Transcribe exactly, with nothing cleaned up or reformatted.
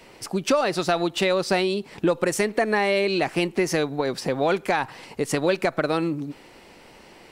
Escuchó esos abucheos ahí, lo presentan a él, la gente se, se volca, se vuelca, perdón,